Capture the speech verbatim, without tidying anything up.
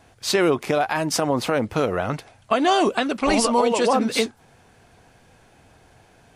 serial killer and someone throwing poo around. I know, and the police all, are more interested in...